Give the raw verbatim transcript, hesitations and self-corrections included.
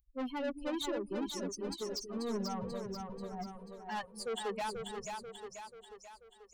We had occasional glimpses into its new roles at social gatherings.